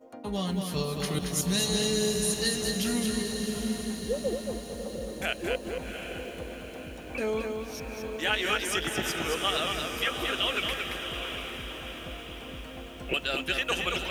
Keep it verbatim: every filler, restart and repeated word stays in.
One for Christmas is a dream. Ja, ihr hört es hier, liebe Zuhörer. Wir haben hier Laune. Und äh, wir reden noch über